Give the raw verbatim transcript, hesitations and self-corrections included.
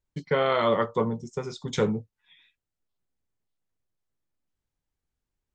música actualmente estás escuchando?